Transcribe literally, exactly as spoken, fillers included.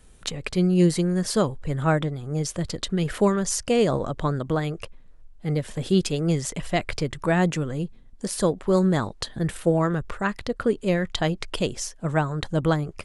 object in using the soap in hardening is that it may form a scale upon the blank, and if the heating is effected gradually, the soap will melt and form a practically airtight case around the blank.